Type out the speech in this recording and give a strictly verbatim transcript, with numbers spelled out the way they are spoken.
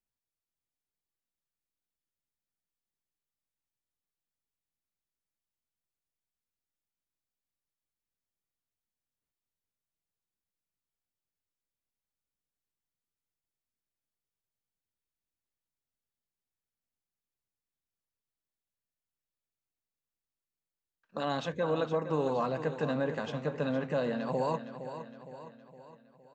انا عشان كده بقول لك برضو على كابتن امريكا، عشان كابتن امريكا يعني هو